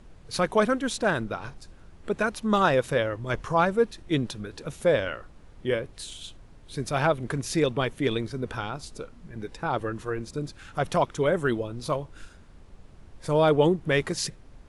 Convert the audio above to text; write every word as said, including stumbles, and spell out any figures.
Yes, I quite understand that. But that's my affair, my private, intimate affair. Yet, since I haven't concealed my feelings in the past, in the tavern, for instance, I've talked to everyone, so... So I won't make a scene.